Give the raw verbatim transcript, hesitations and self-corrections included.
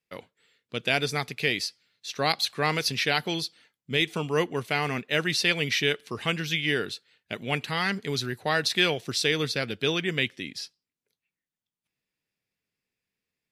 But that is not the case. Strops, grommets, and shackles made from rope were found on every sailing ship for hundreds of years. At one time, it was a required skill for sailors to have the ability to make these.